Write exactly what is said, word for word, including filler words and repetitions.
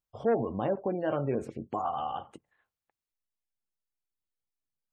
ホーム真横に並んでるんですよ。バーって。